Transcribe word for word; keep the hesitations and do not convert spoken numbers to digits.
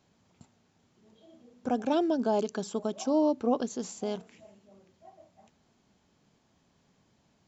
программа гарика сукачева про ссср